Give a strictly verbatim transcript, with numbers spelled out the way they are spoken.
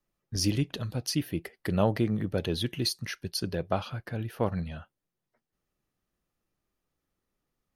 Sie liegt am Pazifik, genau gegenüber der südlichsten Spitze der Baja California.